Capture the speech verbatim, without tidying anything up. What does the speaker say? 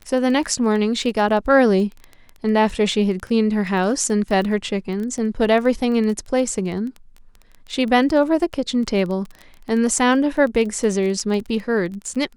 So the next morning she got up early, and after she had cleaned her house and fed her chickens and put everything in its place again, she bent over the kitchen table, and the sound of her big scissors might be heard snip,